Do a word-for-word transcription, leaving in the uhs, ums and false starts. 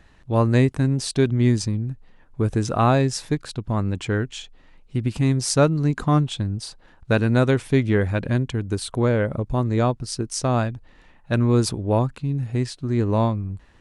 While Nathan stood musing, with his eyes fixed upon the church, he became suddenly conscious that another figure had entered the square upon the opposite side, and was walking hastily along.